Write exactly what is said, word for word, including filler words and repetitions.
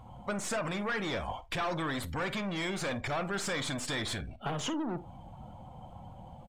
seven seventy Radio, Calgary's breaking news and conversation station. Uh, so